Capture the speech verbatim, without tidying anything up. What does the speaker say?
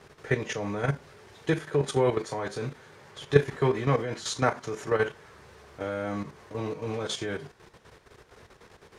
pinch on there. It's difficult to over tighten. It's difficult, you're not going to snap the thread um, un unless you're